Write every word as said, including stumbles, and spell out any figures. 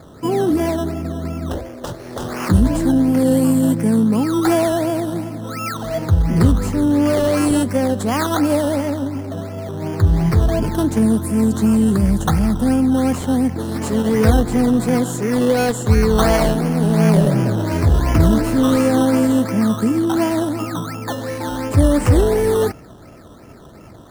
你成为一个梦魇，你成为一个假面，你看着自己也觉得陌生，是要真切，是要虚伪。你只有一个敌人，就是